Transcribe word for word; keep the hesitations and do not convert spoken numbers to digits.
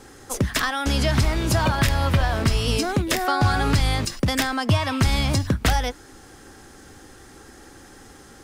I don't need your hands all over me. No, no. If I want a man, then I'ma get a man. But it